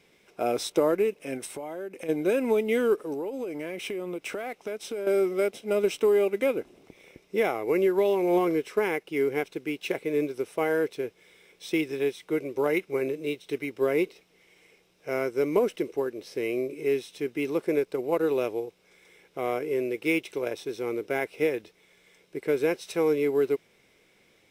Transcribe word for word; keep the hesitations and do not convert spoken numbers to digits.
uh, started and fired. And then when you're rolling actually on the track, that's, uh, that's another story altogether. Yeah, when you're rolling along the track, you have to be checking into the fire to see that it's good and bright when it needs to be bright. Uh, the most important thing is to be looking at the water level uh, in the gauge glasses on the back head, because that's telling you where the